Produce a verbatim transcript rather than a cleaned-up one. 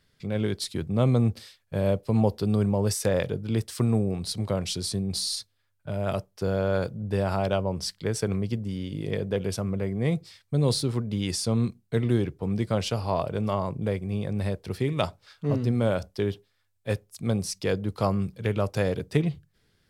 eller utskuddene, men eh, på en måte normalisere det litt for noen som kanskje syns eh, at eh, det her er vanskelig, selv om ikke de deler samme legning, men også for de som lurer på om de kanskje har en annen legning enn heterofil, da. Mm. At de møter et menneske du kan relatere til,